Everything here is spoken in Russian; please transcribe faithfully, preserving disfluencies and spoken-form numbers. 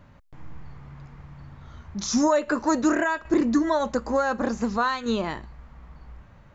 джой какой дурак придумал такое образование